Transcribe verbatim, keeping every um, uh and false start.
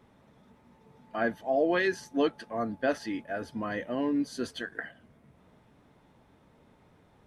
I've always looked on Bessie as my own sister.